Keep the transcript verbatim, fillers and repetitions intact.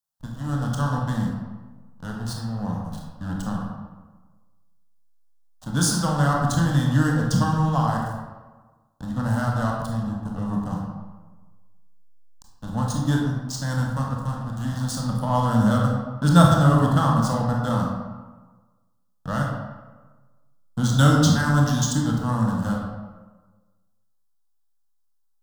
If you're an eternal being, every single one of us, you're eternal. So this is the only opportunity in your eternal life that you're going to have the opportunity to overcome. And once you get and stand in front of, front of Jesus and the Father in heaven, there's nothing to overcome. It's all been done. Right? There's no challenges to the throne in heaven.